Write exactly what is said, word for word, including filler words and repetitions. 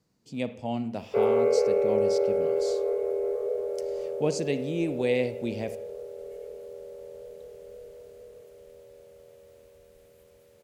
looking upon the hearts that God has given us? Was it a year where we have